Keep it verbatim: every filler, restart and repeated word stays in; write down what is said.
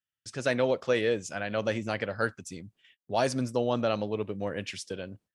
because I know what Klay is and I know that he's not going to hurt the team. Wiseman's the one that I'm a little bit more interested in.